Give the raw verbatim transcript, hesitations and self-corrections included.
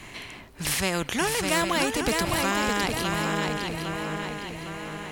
ועוד לא לגמרי הייתי בטוחה עם